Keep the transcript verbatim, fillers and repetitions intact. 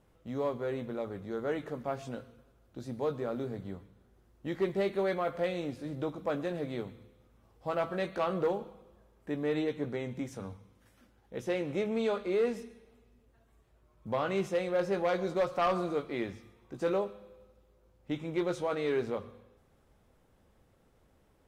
You are very beloved. You are very compassionate. तुसी बहुत दयालु हैगी हो. You can take away my pains. तुसी दुख भंजन हैगी हो. हुण अपने कान दो ते मेरी एक बेनती सुनो. It's saying, give me your ears. Bani is saying, वैसे Vaheguru's got thousands of ears. तो चलो, he can give us one ear as well.